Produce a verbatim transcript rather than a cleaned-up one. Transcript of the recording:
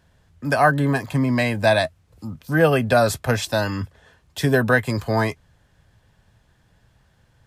the argument can be made that it really does push them to their breaking point.